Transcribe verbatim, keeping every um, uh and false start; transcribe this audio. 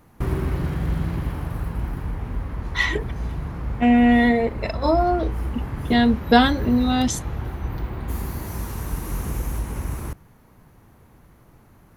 Eee, o yani ben ünivers